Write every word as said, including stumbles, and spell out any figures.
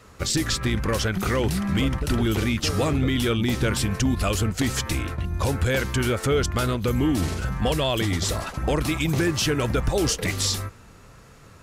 sixteen percent growth meant we'll reach one million liters in two thousand fifty. Compared to the first man on the moon, Mona Lisa, or the invention of the Post-its.